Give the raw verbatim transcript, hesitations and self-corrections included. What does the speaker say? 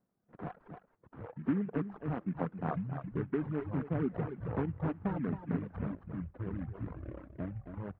Beam Expertenprogramm für Business Intelligence und Performance Management.